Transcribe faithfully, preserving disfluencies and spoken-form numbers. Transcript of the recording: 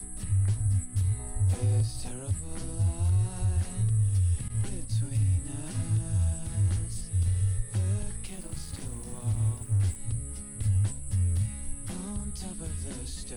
This terrible line between us, the kettle's still warm on top of the stove.